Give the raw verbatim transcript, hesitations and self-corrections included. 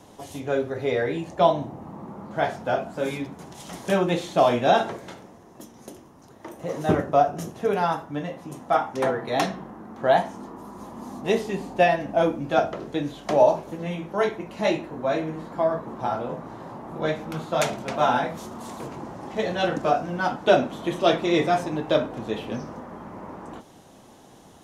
over here, he's gone pressed up, so you fill this side up, hit another button, two and a half minutes, he's back there again, pressed. This is then opened up, been squashed, and then you break the cake away with this coracle paddle, away from the side of the bag, hit another button and that dumps, just like it is, that's in the dump position.